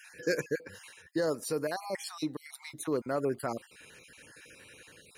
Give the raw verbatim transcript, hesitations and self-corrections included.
Yeah, so that actually brings me to another topic.